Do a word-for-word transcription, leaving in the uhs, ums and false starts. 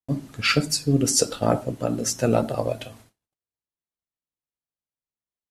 Geschäftsführer des Zentralverbandes der Landarbeiter.